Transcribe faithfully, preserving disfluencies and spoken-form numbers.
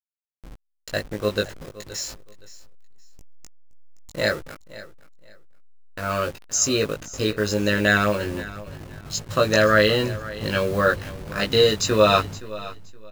Technical difficulties. There we go. There we go. There we go. Now I can see it with the papers in there now, and just plug that right in, and it'll work. I did it to uh